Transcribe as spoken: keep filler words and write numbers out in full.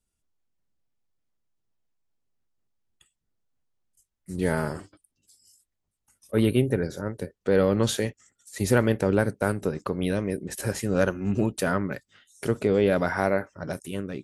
Ya. Oye, qué interesante, pero no sé, sinceramente hablar tanto de comida me, me está haciendo dar mucha hambre. Creo que voy a bajar a, a la tienda y